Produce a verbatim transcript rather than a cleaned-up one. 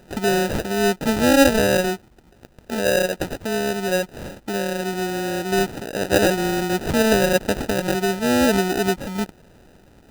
le